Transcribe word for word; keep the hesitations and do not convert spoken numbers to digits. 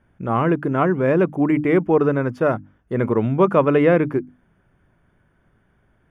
நாளுக்கு நாள் வேலை கூடிட்டே போறத நினைச்சா எனக்கு ரொம்ப கவலையா இருக்கு.